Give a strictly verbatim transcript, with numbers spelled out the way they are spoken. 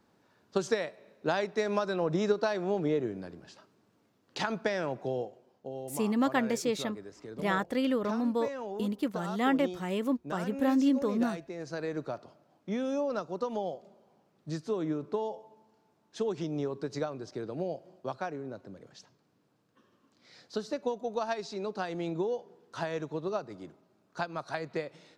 そして来店までのリードタイムも見えるようになりました。キャンペーンをこうസിനിമ കണ്ട ശേഷം രാത്രിയിൽ ഉറങ്ങുമ്പോൾ എനിക്ക് വല്ലാണ്ട് ഭയവും പരിഭ്രാന്തിയും തോന്നാം.